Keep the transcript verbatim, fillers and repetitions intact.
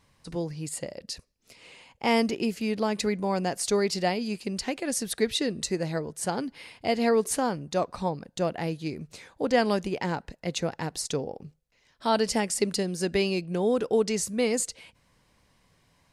he said. And if you'd like to read more on that story today, you can take out a subscription to the Herald Sun at herald sun dot com dot a u or download the app at your app store. Heart attack symptoms are being ignored or dismissed